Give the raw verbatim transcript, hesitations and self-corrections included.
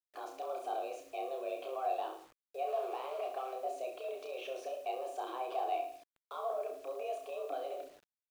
Customer service എന്ന് വിളിക്കുമ്പോഴെല്ലാം എൻ്റെ bank അക്കൗണ്ടിൻ്റെ സെക്യൂരിറ്റി ഇഷ്യൂസിൽ എന്നെ സഹായിക്കാതെ അവർ ഒരു പുതിയ സ്കീം പ്രചരിപ്പിച്ചു.